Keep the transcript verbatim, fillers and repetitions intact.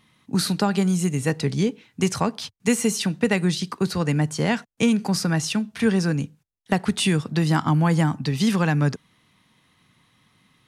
où sont organisés des ateliers, des trocs, des sessions pédagogiques autour des matières et une consommation plus raisonnée. La couture devient un moyen de vivre la mode